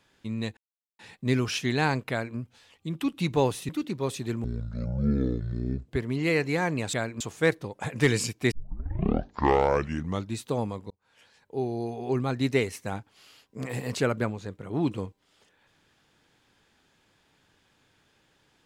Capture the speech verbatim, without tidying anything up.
in, nello Sri Lanka, in tutti i posti, in tutti i posti del mondo. Per migliaia di anni ha sofferto delle stesse il mal di stomaco o, o il mal di testa, eh, ce l'abbiamo sempre avuto.